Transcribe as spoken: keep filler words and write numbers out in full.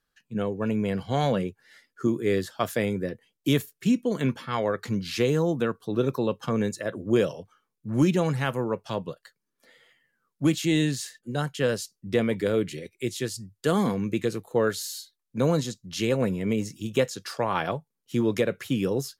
you know, Running Man Hawley, who is huffing that if people in power can jail their political opponents at will, we don't have a republic, which is not just demagogic. It's just dumb because, of course, no one's just jailing him. He's, he gets a trial. He will get appeals.